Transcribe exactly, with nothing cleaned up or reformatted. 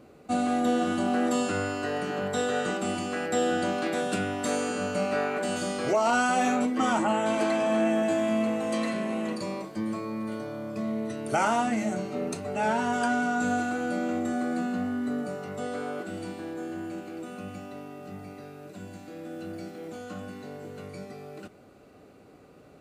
Why am I lying now?